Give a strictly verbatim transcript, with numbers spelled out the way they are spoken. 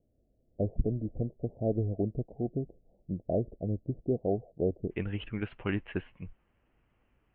Als Ben die Fensterscheibe herunterkurbelt, entweicht eine dichte Rauchwolke in Richtung des Polizisten.